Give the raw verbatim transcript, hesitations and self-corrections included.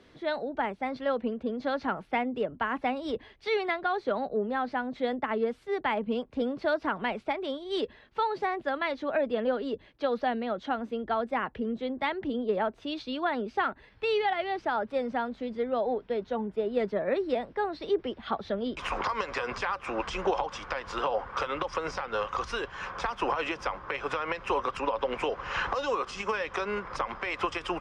圈五百三十六坪停车场三点八三亿，至于南高雄武庙商圈大约四百坪停车场卖三点一亿，凤山则卖出二点六亿。就算没有创新高价，平均单坪也要七十一万以上。地越来越少，建商趋之若鹜，对仲介业者而言更是一笔好生意。他们可能家族经过好几代之后，可能都分散了，可是家族还有一些长辈会在那边做一个主导动作，而如果有机会跟长辈做接触。